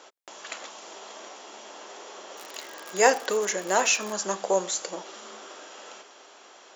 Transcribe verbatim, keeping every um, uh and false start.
я тоже нашему знакомству